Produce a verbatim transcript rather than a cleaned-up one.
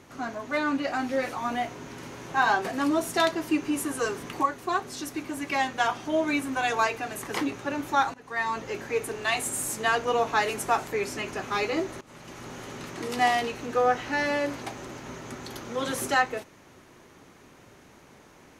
kind of around it, under it, on it. Um, and then we'll stack a few pieces of cork flaps, just because, again, that whole reason that I like them is because when you put them flat on the ground, it creates a nice snug little hiding spot for your snake to hide in. And then you can go ahead, we'll just stack a